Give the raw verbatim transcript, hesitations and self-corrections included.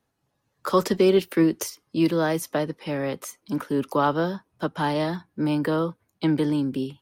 Cultivated fruits utilized by the parrots include guava, papaya, mango, and bilimbi.